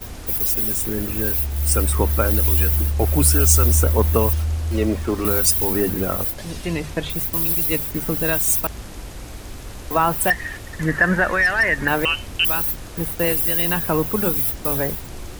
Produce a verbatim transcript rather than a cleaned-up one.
jako si myslím, že jsem schopen, nebo že pokusil jsem se o to jim tuhle zpověď dát. Ty nejstarší vzpomínky z dětství jsou teda z válce. Mě tam zaujala jedna věc. Vy jste jezdili na chalupu do Vítkova